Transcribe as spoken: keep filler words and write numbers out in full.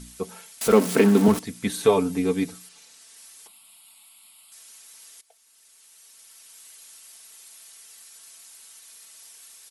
però prendo molti più soldi, capito?